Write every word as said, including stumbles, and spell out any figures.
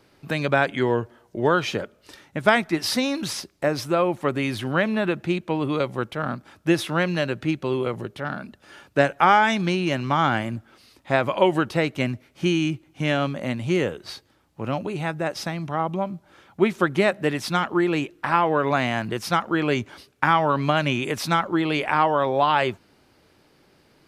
Thing about your worship. In fact, it seems as though for these remnant of people who have returned, this remnant of people who have returned, that I, me, and mine have overtaken he, him, and his. Well, don't we have that same problem? We forget that it's not really our land. It's not really our money. It's not really our life.